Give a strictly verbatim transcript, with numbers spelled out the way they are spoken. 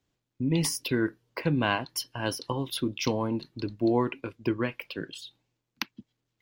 Mister Kamat has also joined the board of directors.